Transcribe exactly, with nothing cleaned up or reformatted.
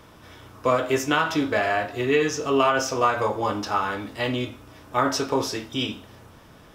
But it's not too bad. It is a lot of saliva at one time, and you aren't supposed to eat